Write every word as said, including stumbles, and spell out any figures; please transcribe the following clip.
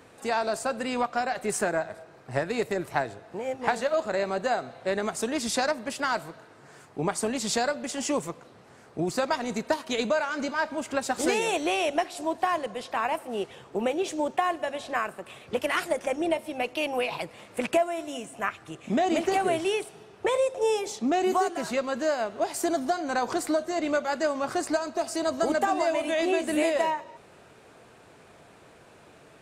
على صدري وقرأت السرائر، هذه ثالث حاجة. حاجة أخرى يا مدام، أنا ما حصليش الشرف باش نعرفك وما حصليش الشرف باش نشوفك، وسامحني انت تحكي عباره عندي معك مشكله شخصيه. ليه ليه ماكش مطالب باش تعرفني ومانيش مطالبه باش نعرفك، لكن احنا تلمينا في مكان واحد في الكواليس نحكي. من الكواليس ما ريتنيش ما ريتكش يا مدام، واحسن الظن راهو خصلتان ما بعدهما خصله ان تحسن الظن بالله وبعباد الله.